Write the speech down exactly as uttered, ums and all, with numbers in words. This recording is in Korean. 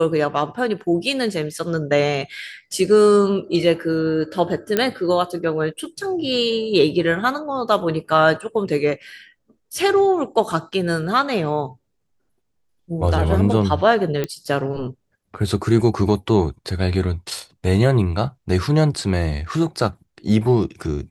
그냥 마음 편히 보기는 재밌었는데 지금 이제 그 더 배트맨 그거 같은 경우에 초창기 얘기를 하는 거다 보니까 조금 되게 새로울 것 같기는 하네요. 오, 맞아요. 나중에 한번 완전. 봐봐야겠네요, 진짜로. 그래서 그리고 그것도 제가 알기로는 내년인가? 내후년쯤에 후속작 이 부 그